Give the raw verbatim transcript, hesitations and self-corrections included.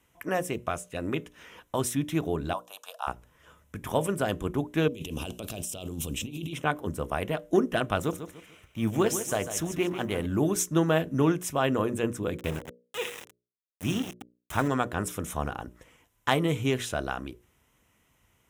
Herr Sebastian mit aus Südtirol, laut D P A. Betroffen seien Produkte mit dem Haltbarkeitsdatum von Schnickedi-Schnack und so weiter. Und dann, pass auf, die Wurst sei zudem an der Losnummer null zwei neunzehn zu erkennen. Wie? Fangen wir mal ganz von vorne an. Eine Hirschsalami